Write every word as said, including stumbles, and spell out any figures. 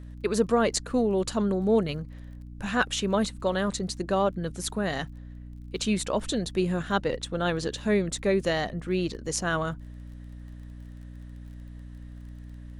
It was a bright, cool autumnal morning. Perhaps she might have gone out into the garden of the square. It used often to be her habit when I was at home to go there and read at this hour.